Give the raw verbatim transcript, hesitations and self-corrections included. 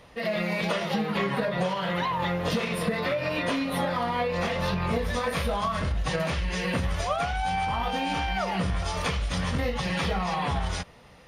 Chase the A, beats the I, and she is my son. Abby Ninja.